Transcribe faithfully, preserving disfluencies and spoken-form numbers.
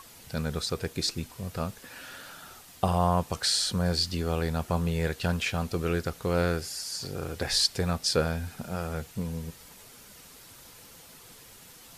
ten nedostatek kyslíku a tak. A pak jsme jezdívali na Pamír, Tian Shan, to byly takové destinace,